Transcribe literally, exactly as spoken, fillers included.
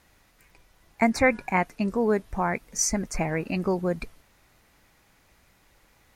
Interred at Inglewood Park Cemetery, Inglewood.